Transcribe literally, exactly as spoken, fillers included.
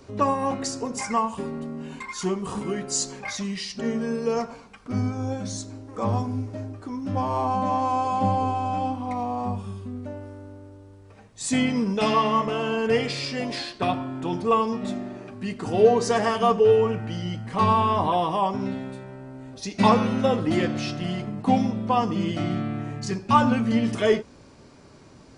tags und Nacht zum Kreuz sie stille Bußgang gemacht. Sein Name ist in Stadt und Land bei großen Herren wohl bekannt. Sie allerliebste Kompanie sind alle Wildreit